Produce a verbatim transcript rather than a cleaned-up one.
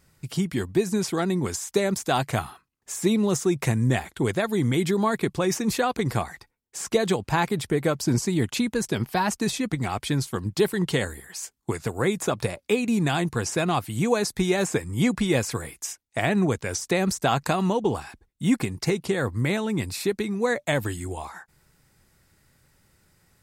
Keep your business running with Stamps dot com. Seamlessly connect with every major marketplace and shopping cart. Schedule package pickups and see your cheapest and fastest shipping options from different carriers, with rates up to eighty-nine percent off U S P S and U P S rates. And with the Stamps dot com mobile app, you can take care of mailing and shipping wherever you are.